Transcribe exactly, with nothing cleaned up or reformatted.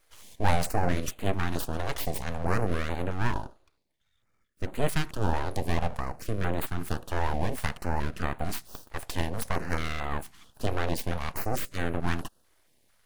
while four-inch P-minus one axis and one y in a row. The P factorial divided by P minus one factorial one factorial terms of terms that have P minus one axis and one